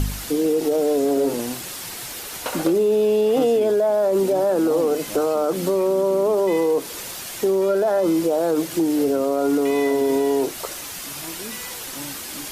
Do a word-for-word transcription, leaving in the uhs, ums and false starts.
Bilanjanur sobo sulanjang piroluk